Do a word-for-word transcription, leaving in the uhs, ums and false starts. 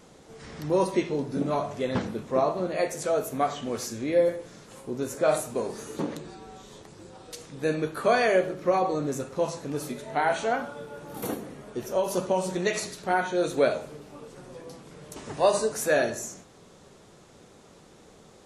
Most people do not get into the problem. In Eretz Yisrael, it's much more severe. We'll discuss both. The Mekoyer of the problem is a pasuk in this week's parsha. It's also a pasuk in next week's parsha as well. The pasuk says,